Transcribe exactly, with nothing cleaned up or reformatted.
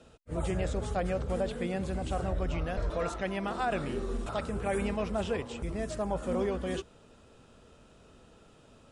Ludzie nie są w stanie odkładać pieniędzy na czarną godzinę. Polska nie ma armii. W takim kraju nie można żyć. Jedyne co tam oferują to jest